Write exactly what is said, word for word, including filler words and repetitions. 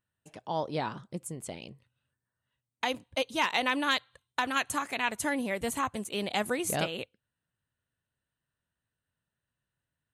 all, yeah, it's insane. I yeah, and I'm not I'm not talking out of turn here. This happens in every state. Yep.